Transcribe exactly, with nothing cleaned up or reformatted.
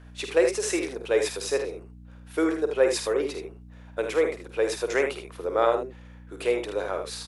She placed a seat in the place for sitting, food in the place for eating, and drink in the place for drinking for the man who came to the house.